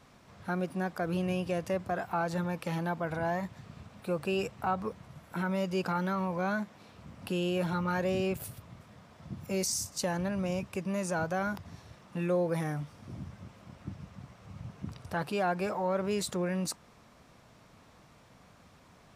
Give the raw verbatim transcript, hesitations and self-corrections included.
हम इतना कभी नहीं कहते, पर आज हमें कहना पड़ रहा है क्योंकि अब हमें दिखाना होगा कि हमारे इस चैनल में कितने ज़्यादा लोग हैं, ताकि आगे और भी स्टूडेंट्स